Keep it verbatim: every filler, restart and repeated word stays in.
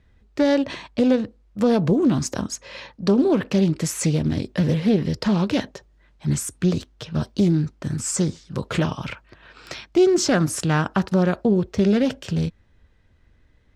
eller var jag bor någonstans. De orkar inte se mig överhuvudtaget. Hennes blick var intensiv och klar. Din känsla att vara otillräcklig